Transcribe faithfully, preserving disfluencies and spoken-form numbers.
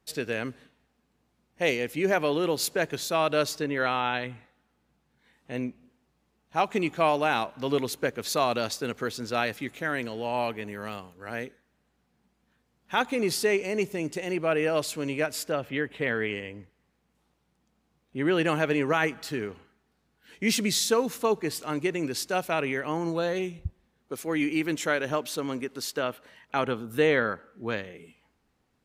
to them, hey, if you have a little speck of sawdust in your eye, and how can you call out the little speck of sawdust in a person's eye if you're carrying a log in your own, right? How can you say anything to anybody else when you got stuff you're carrying you really don't have any right to? You should be so focused on getting the stuff out of your own way before you even try to help someone get the stuff out of their way.